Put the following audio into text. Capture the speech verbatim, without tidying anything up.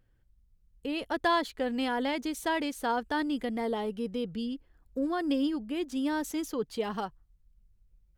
एह् हताश करने आह्‌ला ऐ जे साढ़े सावधानी कन्नै लाए गेदे बीऽ उ'आं नेईं उग्गे जि'यां असें सोचेआ हा।